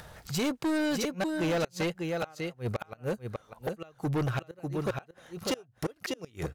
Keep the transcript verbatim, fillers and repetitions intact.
जेबो जेबो गैयालासे गैयालासे बारलाङो अब्ला गुबुन हादोर गुबुन हादोर जोबोद गोमोयो